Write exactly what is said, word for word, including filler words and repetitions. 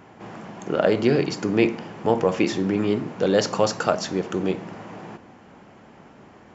The idea is to make more profits we bring in, the less cost cuts we have to make.